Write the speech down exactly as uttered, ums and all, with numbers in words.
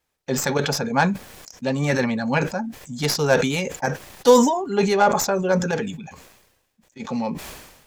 el secuestro sale mal, la niña termina muerta, y eso da pie a todo lo que va a pasar durante la película. Y como